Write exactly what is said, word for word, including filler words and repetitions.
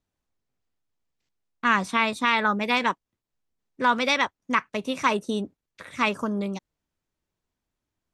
อ่าใช่ใช่เราไม่ได้แบบเราไม่ได้แบบหนักไปที่ใครทีใครคนนึง